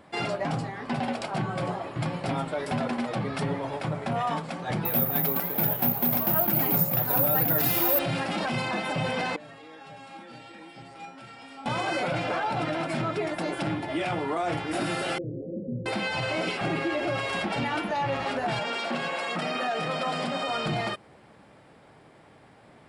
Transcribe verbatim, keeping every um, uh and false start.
Go down there. No, I'm talking about making the whole coming oh. Like the other one I go to. That would be nice. I would like, I would like to have something like that. Oh, there you go. We're going to come up here to say something. Yeah, we're right. We Announce that in the, in the